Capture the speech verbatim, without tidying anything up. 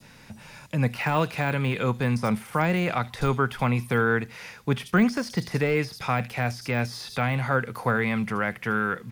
And the Cal Academy opens on Friday, October twenty-third, which brings us to today's podcast guest, Steinhardt Aquarium Director